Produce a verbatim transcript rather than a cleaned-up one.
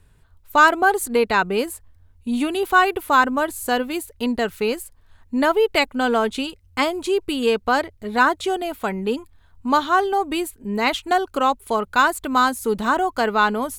farmers database, unified farmers service interface, નવી technology NGPA પર રાજ્યોને ફંડિંગ, મહાલનોબિસ નેશનલ ક્રોપ ફોરકાસ્ટમાં સુધારો કરવાનો